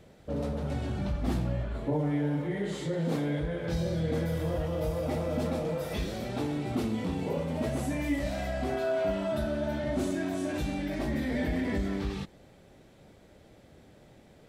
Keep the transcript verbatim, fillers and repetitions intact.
Twoje liczne